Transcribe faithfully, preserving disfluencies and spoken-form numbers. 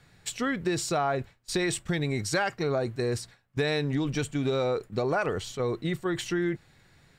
extrude this side, say it's printing exactly like this, then you'll just do the, the letters. So E for extrude,